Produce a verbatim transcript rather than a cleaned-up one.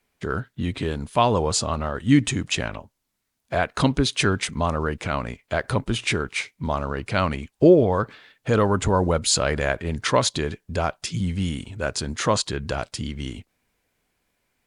you can follow us on our YouTube channel at Compass Church Monterey County, at Compass Church Monterey County, or head over to our website at entrusted dot t v. That's entrusted dot t v.